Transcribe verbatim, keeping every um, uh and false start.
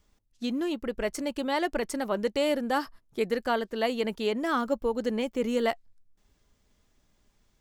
இன்னும் இப்படி பிரச்சனைக்கு மேல பிரச்சனை வந்துட்டே இருந்தா எதிர்காலத்துல எனக்கு என்ன ஆகப் போகுதுன்னே தெரியல.